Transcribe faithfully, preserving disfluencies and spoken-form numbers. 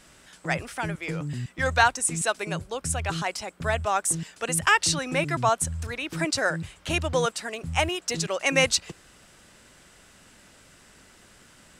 Right in front of you. You're about to see something that looks like a high-tech bread box, but is actually MakerBot's three D printer, capable of turning any digital image